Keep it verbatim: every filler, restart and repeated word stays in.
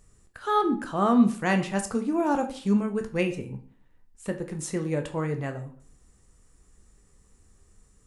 "Come, come, Francesco, you are out of humour with waiting," said the conciliatory Nello.